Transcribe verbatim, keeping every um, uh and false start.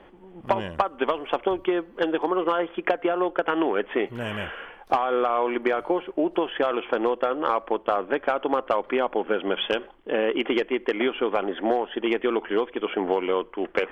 Ναι. Πάντοτε βάζουμε σε αυτό και ενδεχομένως να έχει κάτι άλλο κατά νου, έτσι. Ναι, ναι. Αλλά ο Ολυμπιακός ούτως ή άλλως φαινόταν από τα δέκα άτομα τα οποία αποδέσμευσε, είτε γιατί τελείωσε ο δανεισμός, είτε γιατί ολοκληρώθηκε το συμβόλαιο του Πέθ